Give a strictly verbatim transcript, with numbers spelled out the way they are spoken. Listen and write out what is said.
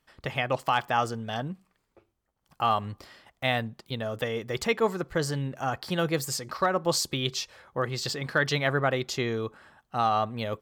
to handle five thousand men. Um, and, you know, they, they take over the prison. Uh, Kino gives this incredible speech where he's just encouraging everybody to, um, you know,